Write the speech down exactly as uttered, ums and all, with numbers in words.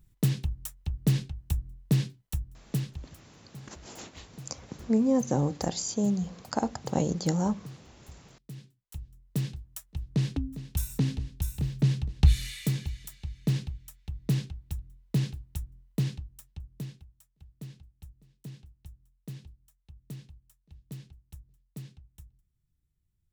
Меня зовут Арсений. Как твои дела?